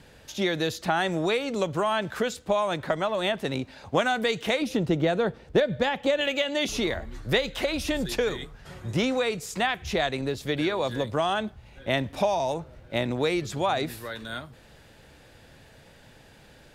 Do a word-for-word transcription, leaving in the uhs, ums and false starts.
Last year this time, Wade, LeBron, Chris Paul, and Carmelo Anthony went on vacation together. They're back at it again this year. Vacation two. D-Wade Snapchatting this video of LeBron and Paul and Wade's wife. Right now.